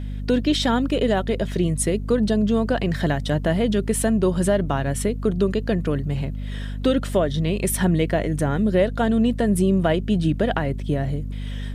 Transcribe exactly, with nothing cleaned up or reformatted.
तुर्की शाम के इलाके अफरीन से कुर्द जंगजुओं का इनखला चाहता है, जो कि सन दो हज़ार बारह से कुर्दों के कंट्रोल में है। तुर्क फौज ने इस हमले का इल्ज़ाम गैर कानूनी तंजीम वाई पी जी पर आयद किया है।